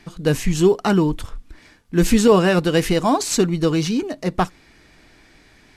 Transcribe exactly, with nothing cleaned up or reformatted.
d'un fuseau à l'autre. Le fuseau horaire de référence, celui d'origine, est par